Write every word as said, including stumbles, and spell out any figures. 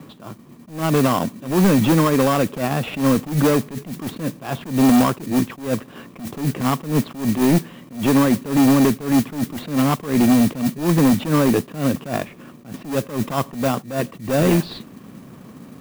stuff. Not at all. And we're going to generate a lot of cash. You know, if we grow fifty percent faster than the market, which we have complete confidence we'll do, and generate thirty-one to thirty-three percent operating income, we're going to generate a ton of cash. My C F O talked about that today.